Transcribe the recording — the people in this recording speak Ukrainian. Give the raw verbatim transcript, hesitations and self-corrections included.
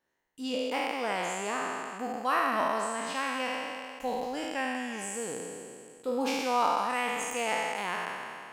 І еклезія, буквально означає «покликаний з», тому що грецьке